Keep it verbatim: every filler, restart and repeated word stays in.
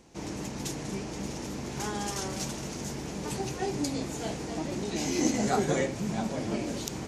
Uh, five minutes. Five minutes.